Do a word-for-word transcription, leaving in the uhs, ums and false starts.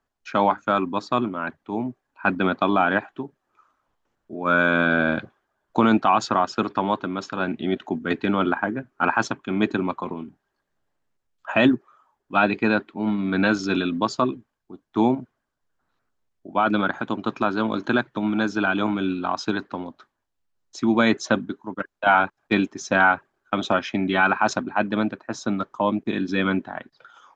تشوح فيها البصل مع الثوم لحد ما يطلع ريحته. وكون انت عصر عصير طماطم مثلا قيمة كوبايتين ولا حاجة على حسب كمية المكرونة. حلو. وبعد كده تقوم منزل البصل والثوم، وبعد ما ريحتهم تطلع زي ما قلت لك تقوم منزل عليهم العصير الطماطم. تسيبه بقى يتسبك ربع ساعة، تلت ساعة، خمسة وعشرين دقيقة على حسب، لحد ما انت تحس ان القوام تقل زي ما انت عايز.